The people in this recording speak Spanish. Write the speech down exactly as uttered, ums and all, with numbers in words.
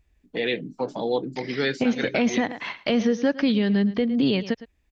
Pero, por favor, un poquito de Es- sangre también. esa, eso es lo que yo no entendí. Eso